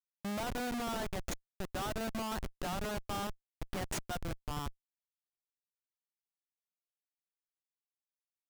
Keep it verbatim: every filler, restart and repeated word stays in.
mother-in-law against the daughter-in-law, and daughter-in-law against mother-in-law.